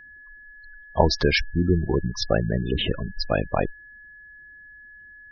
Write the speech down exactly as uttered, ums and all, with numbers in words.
Aus der Spülung wurden zwei männliche und zwei weibliche